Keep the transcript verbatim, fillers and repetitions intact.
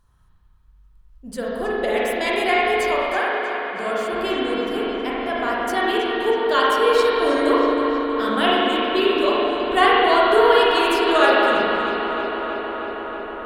যখন ব্যাটসম্যানের একটা ছক্কা দর্শকের মধ্যে একটা বাচ্চা মেয়ের খুব কাছে এসে পড়ল, আমার হৃৎপিণ্ড প্রায় বন্ধ হয়ে গিয়েছিল আর কি।